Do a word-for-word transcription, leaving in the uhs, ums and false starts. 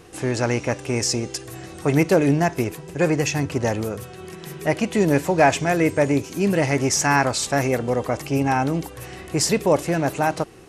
Főzeléket készít. Hogy mitől ünnepi? Rövidesen kiderül. E kitűnő fogás mellé pedig imrehegyi száraz fehérborokat kínálunk, hisz riportfilmet láthat